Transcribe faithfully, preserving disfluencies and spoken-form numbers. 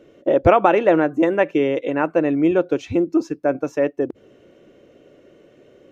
Eh, però Barilla è un'azienda che è nata nel milleottocentosettantasette